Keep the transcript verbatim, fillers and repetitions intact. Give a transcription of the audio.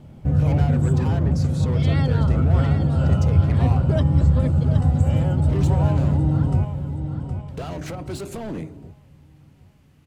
came out of retirements of sorts on Thursday morning to take him on. And here's what I know. Donald Trump is a phony.